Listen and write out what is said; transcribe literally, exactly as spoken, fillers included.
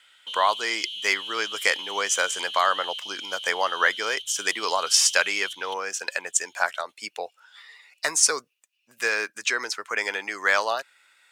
broadly, they really look at noise as an environmental pollutant that they want to regulate. So they do a lot of study of noise and, and its impact on people. And so the, the Germans were putting in a new rail line.